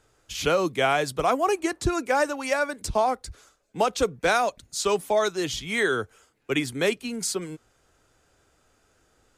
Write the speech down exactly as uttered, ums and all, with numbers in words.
show, guys, but I want to get to a guy that we haven't talked much about so far this year, but he's making some